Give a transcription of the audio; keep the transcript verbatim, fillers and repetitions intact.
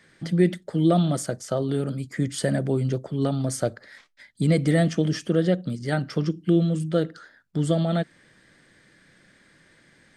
antibiyotik kullanmasak, sallıyorum iki üç sene boyunca kullanmasak yine direnç oluşturacak mıyız? Yani çocukluğumuzda bu zamana